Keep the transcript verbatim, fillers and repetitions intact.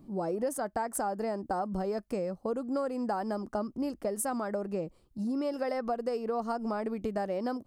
virus attacks ಆದ್ರೆ ಅಂತ ಭಯಕ್ಕೆ ಹೊರಗ್ನೋರಿಂದ ನಮ್ ಕಂಪ್ನಿಲ್ ಕೆಲ್ಸ ಮಾಡೋರ್ಗೆ ಇಮೇಲ್‌ಗಳೇ ಬರ್ದೇ ಇರೋ ಹಾಗ್ ಮಾಡ್ಬಿಟಿದಾರೆ ನಮ್